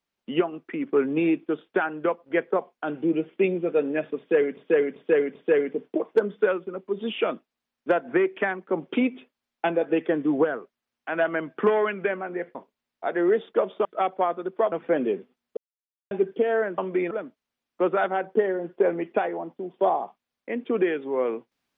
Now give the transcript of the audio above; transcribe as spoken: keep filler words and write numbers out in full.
young people need to stand up, get up, and do the things that are necessary, necessary, necessary, necessary to put themselves in a position that they can compete and that they can do well. And I'm imploring them, and they, at the risk of some are part of the problem, offended. And the parents, I'm being them. Because I've had parents tell me Taiwan too far. In today's world,